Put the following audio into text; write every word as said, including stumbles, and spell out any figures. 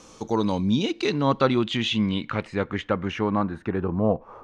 ところの三重県の辺りを中心に活躍した武将なんですけれども、